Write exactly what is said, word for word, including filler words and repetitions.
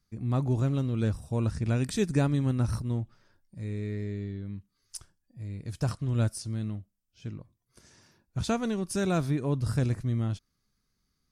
מה גורם לנו לאכול אכילה רגשית, גם אם אנחנו אה, אה, הבטחנו לעצמנו שלא. עכשיו אני רוצה להביא עוד חלק ממה